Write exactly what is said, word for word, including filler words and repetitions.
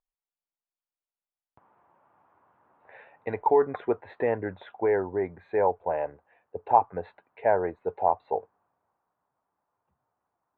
In accordance with the standard square rig sail plan, the topmast carries the topsail.